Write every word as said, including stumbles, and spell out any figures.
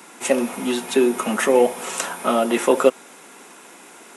You can use it to control uh, the focus.